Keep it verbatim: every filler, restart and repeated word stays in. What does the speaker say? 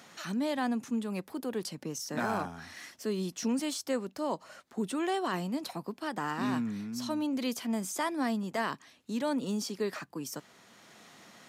바메라는 품종의 포도를 재배했어요. 아. 그래서 이 중세 시대부터 보졸레 와인은 저급하다. 음. 서민들이 찾는 싼 와인이다. 이런 인식을 갖고 있었다.